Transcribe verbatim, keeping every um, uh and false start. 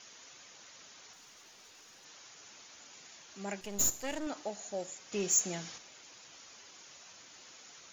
моргенштерн о хофф песня